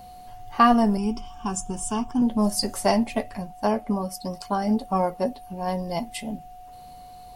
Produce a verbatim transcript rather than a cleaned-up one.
Ganymede has the second most eccentric and third most inclined orbit around Neptune.